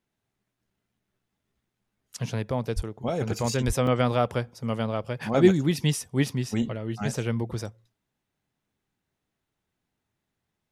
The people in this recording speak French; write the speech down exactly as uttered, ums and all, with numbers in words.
J'en ai pas en tête sur le coup. Ouais, J'en ai pas en tête, mais ça me reviendra après. Ça me reviendra après. Ouais, ah, bah... oui, oui, Will Smith. Will Smith. Oui. Voilà, Will Smith, ouais. Ça j'aime beaucoup ça.